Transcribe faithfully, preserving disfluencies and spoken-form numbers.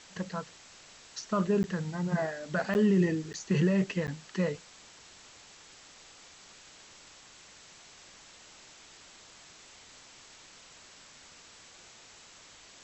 بتاعت ستار دلتا ان انا بقلل الاستهلاك يعني بتاعي.